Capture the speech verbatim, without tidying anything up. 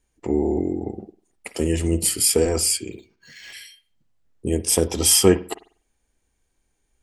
Tipo, que tenhas muito sucesso e, e etcétera. Sei que